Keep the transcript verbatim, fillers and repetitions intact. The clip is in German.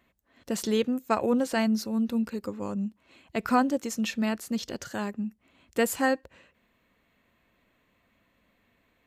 Das Leben war ohne seinen Sohn dunkel geworden. Er konnte diesen Schmerz nicht ertragen. Deshalb